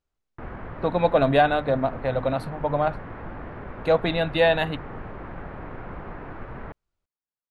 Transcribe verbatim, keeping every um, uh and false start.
Tú como colombiano que, ma- que lo conoces un poco más, ¿qué opinión tienes? Y